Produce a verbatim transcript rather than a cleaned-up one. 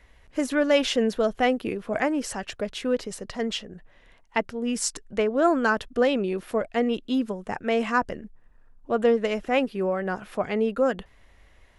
His relations will thank you for any such gratuitous attention. At least they will not blame you for any evil that may happen, whether they thank you or not for any good.